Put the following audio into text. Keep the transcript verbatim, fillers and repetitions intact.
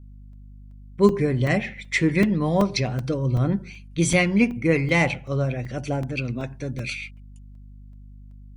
Bu göller çölün Moğolca adı olan "Gizemli Göller" olarak adlandırılmaktadır.